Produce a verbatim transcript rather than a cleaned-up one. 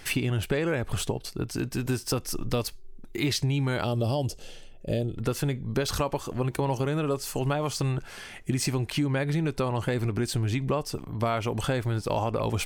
je in een speler hebt gestopt. Dat, dat, dat, dat is niet meer aan de hand. En dat vind ik best grappig, want ik kan me nog herinneren dat volgens mij was het een editie van Q Magazine, de toonaangevende Britse muziekblad, waar ze op een gegeven moment het al hadden over